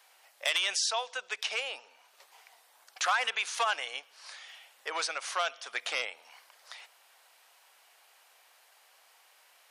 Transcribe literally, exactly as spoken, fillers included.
And he insulted the king. Trying to be funny, it was an affront to the king.